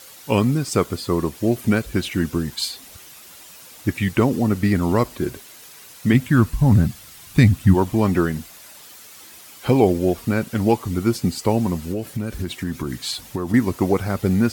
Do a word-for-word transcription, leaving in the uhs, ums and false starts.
On this episode of WolfNet History Briefs, if you don't want to be interrupted, make your opponent think you are blundering. Hello WolfNet, and welcome to this installment of WolfNet History Briefs, where we look at what happened this